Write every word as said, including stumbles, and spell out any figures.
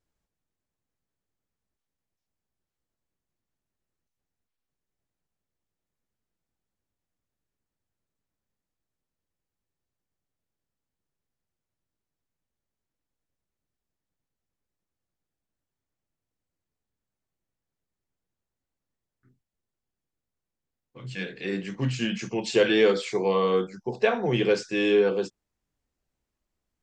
Ok. Et du coup, tu, tu comptes y aller euh, sur euh, du court terme ou y rester, rester...